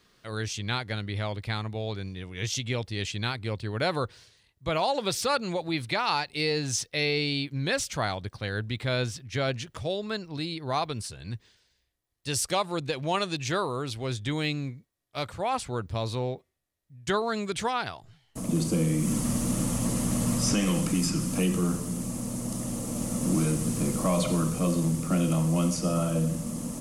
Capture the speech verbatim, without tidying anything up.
or is she not going to be held accountable? And is she guilty? Is she not guilty or whatever? But all of a sudden, what we've got is a mistrial declared because Judge Coleman Lee Robinson discovered that one of the jurors was doing a crossword puzzle during the trial. Just a single piece of paper with a crossword puzzle printed on one side